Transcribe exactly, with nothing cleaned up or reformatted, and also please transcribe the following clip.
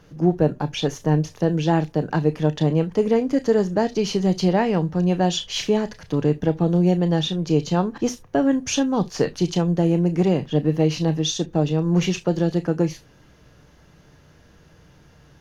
głupem a przestępstwem, żartem a wykroczeniem, te granice coraz bardziej się zacierają, ponieważ świat, który proponujemy naszym dzieciom, jest pełen przemocy. Dzieciom dajemy gry. Żeby wejść na wyższy poziom, musisz po drodze kogoś